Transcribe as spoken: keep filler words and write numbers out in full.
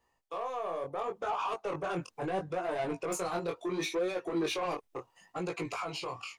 اه بقعد بقى احضر بقى امتحانات بقى، يعني انت مثلا عندك كل شويه كل شهر عندك امتحان شهر،